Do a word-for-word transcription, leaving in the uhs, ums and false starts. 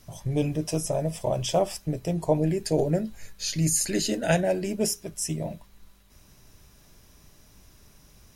Doch mündete seine Freundschaft mit dem Kommilitonen schließlich in einer Liebesbeziehung.